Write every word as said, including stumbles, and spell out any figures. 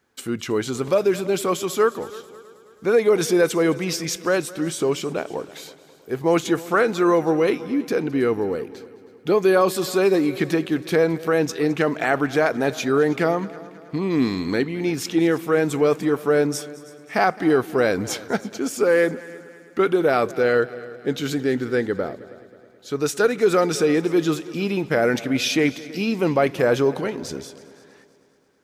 food choices of others in their social circles. Then they go to say that's why obesity spreads through social networks. If most of your friends are overweight, you tend to be overweight. Don't they also say that you can take your ten friends' income, average that, and that's your income? Hmm, maybe you need skinnier friends, wealthier friends, happier friends. Just saying, putting it out there. Interesting thing to think about. So the study goes on to say individuals' eating patterns can be shaped even by casual acquaintances.